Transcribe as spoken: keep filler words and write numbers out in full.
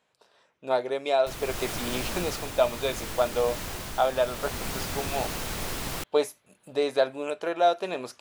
No agremiados, pero que sí nos juntamos de vez en cuando a hablar al respecto. Es como, pues desde algún otro lado tenemos